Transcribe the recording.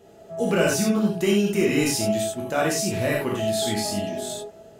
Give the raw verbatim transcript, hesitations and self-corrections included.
O Brasil não tem interesse em disputar esse recorde de suicídios.